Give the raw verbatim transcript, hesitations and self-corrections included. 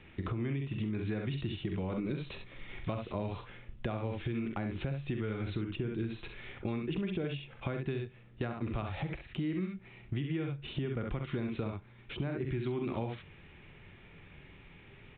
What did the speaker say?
Community, die mir sehr wichtig geworden ist, was auch daraufhin ein Festival resultiert ist. Und ich möchte euch heute ja ein paar Hacks geben, wie wir hier bei Podfluencer schnell Episoden auf